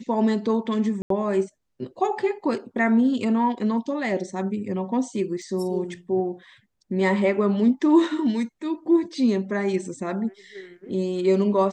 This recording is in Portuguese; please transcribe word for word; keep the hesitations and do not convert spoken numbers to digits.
tipo, aumentou o tom de voz. Qualquer coisa, pra mim, eu não, eu não tolero, sabe? Eu não consigo. Isso, Sim. tipo, minha régua é muito, muito curtinha pra isso, sabe? Uhum. E eu não gosto